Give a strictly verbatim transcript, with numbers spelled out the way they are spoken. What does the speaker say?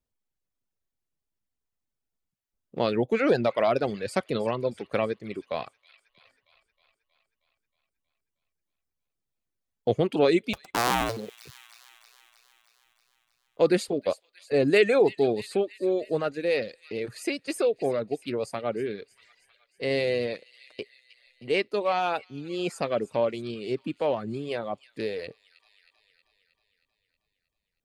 まあ、ろくじゅうえんだからあれだもんね。さっきのオランダと比べてみるか。あ、本当だ。エーピー、あの、あ、で、そうか。えー、レ、レオと走行同じで、えー、不正値走行がごキロ下がる、えー、レートがに下がる代わりに エーピー パワーに上がって、